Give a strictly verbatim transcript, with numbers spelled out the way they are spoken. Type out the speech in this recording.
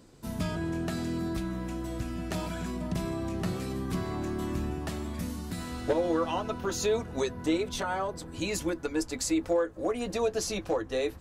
Well, we're on the pursuit with Dave Childs. He's with the Mystic Seaport. What do you do at the Seaport, Dave?